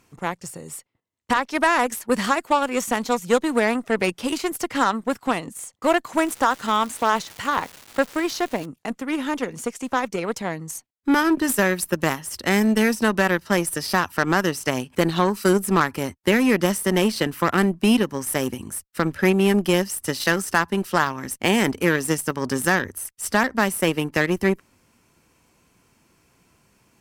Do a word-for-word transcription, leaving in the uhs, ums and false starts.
practices. Pack your bags with high-quality essentials you'll be wearing for vacations to come with Quince. Go to quince.com slash pack for free shipping and three sixty-five day returns. Mom deserves the best, and there's no better place to shop for Mother's Day than Whole Foods Market. They're your destination for unbeatable savings, from premium gifts to show-stopping flowers and irresistible desserts. Start by saving thirty-three percent.